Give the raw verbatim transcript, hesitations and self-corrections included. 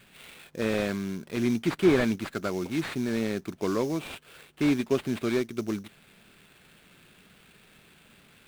Ε, ελληνικής και ιρανικής καταγωγής, είναι τουρκολόγος και ειδικός στην ιστορία και τον πολιτικό.